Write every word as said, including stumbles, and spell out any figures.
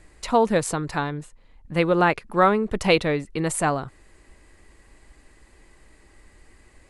told her sometimes they were like growing potatoes in a cellar.